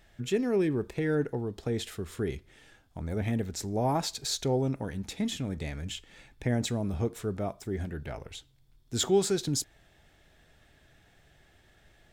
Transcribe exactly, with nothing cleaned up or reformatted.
generally repaired or replaced for free. On the other hand, if it's lost, stolen, or intentionally damaged, parents are on the hook for about three hundred dollars. The school system's